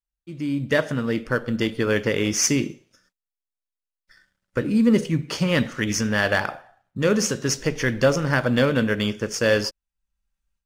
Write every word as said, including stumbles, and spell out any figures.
B D definitely perpendicular to A C. But even if you can't reason that out, notice that this picture doesn't have a note underneath that says